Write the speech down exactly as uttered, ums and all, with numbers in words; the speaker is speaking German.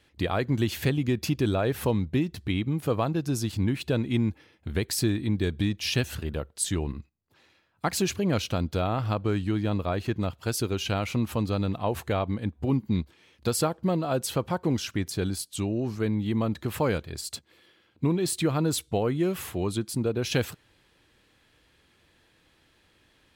Die eigentlich fällige Titelei vom Bildbeben verwandelte sich nüchtern in »Wechsel in der Bild-Chefredaktion«. Axel Springer stand da, habe Julian Reichelt nach Presserecherchen von seinen Aufgaben entbunden. Das sagt man als Verpackungsspezialist so, wenn jemand gefeuert ist. Nun ist Johannes Boye Vorsitzender der Chefredaktion.